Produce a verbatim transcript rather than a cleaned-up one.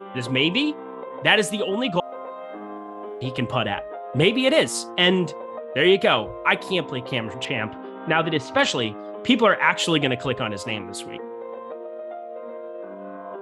This maybe that is the only goal he can putt at. Maybe it is. And there you go. I can't play Cameron Champ now that especially people are actually going to click on his name this week.